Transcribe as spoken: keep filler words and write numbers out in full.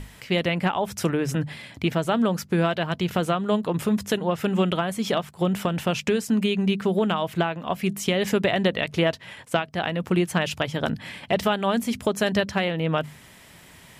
Querdenker aufzulösen. Die Versammlungsbehörde hat die Versammlung um fünfzehn Uhr fünfunddreißig aufgrund von Verstößen gegen die Corona-Auflagen offiziell für beendet erklärt, sagte eine Polizeisprecherin. Etwa neunzig Prozent der Teilnehmer